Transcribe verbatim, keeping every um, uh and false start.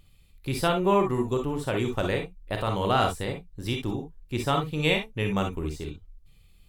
কিষাণগড় দুৰ্গটোৰ চাৰিওফালে এটা নলা আছে যিটো কিষাণ সিঙে নিৰ্মাণ কৰিছিল।